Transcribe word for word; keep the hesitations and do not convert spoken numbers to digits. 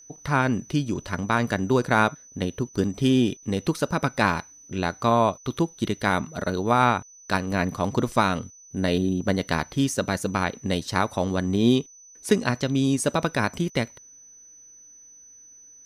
ทุกท่านที่อยู่ทางบ้านกันด้วยครับในทุกพื้นที่ในทุกสภาพอากาศและก็ทุกๆกิจกรรมหรือว่าการงานของคุณผู้ฟังในบรรยากาศที่สบายๆในเช้าของวันนี้ซึ่งอาจจะมีสภาพอากาศที่แตก